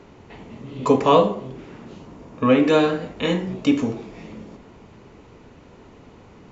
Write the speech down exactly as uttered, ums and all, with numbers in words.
Gopal, Ranga and Tipu